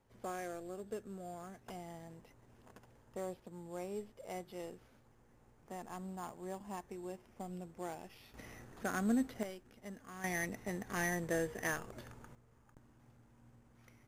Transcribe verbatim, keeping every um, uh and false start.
fire a little bit more, and there are some raised edges that I'm not real happy with from the brush. So I'm going to take an iron and iron those out.